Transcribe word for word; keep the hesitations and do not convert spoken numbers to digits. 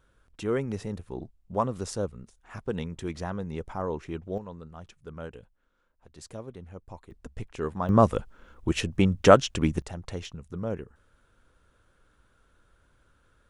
During this interval, one of the servants, happening to examine the apparel she had worn on the night of the murder, had discovered in her pocket the picture of my mother, which had been judged to be the temptation of the murderer.